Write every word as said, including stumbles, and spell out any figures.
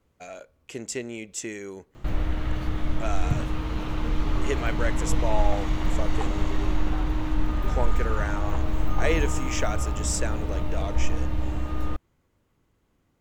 uh, continued to uh, hit my breakfast ball, fucking clunk it around. I ate a few shots that just sounded like dog shit.